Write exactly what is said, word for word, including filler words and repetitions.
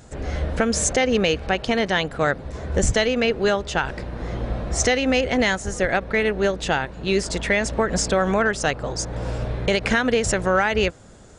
From SteadyMate by Kennadyne Corp, the SteadyMate Wheel Chock. SteadyMate announces their upgraded wheel chock used to transport and store motorcycles. It accommodates a variety of